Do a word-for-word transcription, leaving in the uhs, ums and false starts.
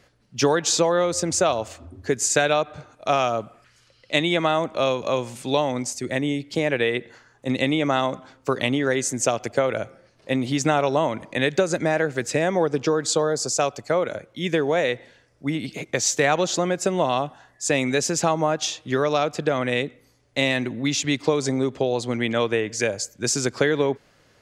George Soros himself could set up uh, any amount of, of loans to any candidate in any amount for any race in South Dakota. And he's not alone. And it doesn't matter if it's him or the George Soros of South Dakota. Either way, we establish limits in law saying this is how much you're allowed to donate, and we should be closing loopholes when we know they exist. This is a clear loophole.